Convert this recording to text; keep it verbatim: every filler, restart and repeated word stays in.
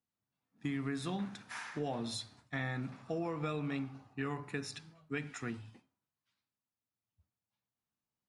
The result was an overwhelming Yorkist victory.